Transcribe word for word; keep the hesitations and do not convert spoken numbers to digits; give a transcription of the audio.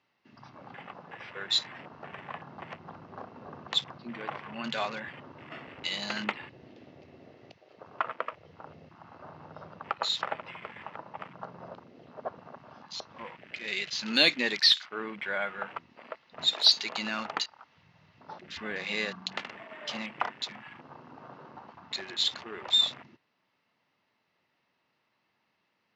First, it's looking good for one dollar, and okay, it's a magnetic screwdriver, so it's sticking out for the head connected to to the screws.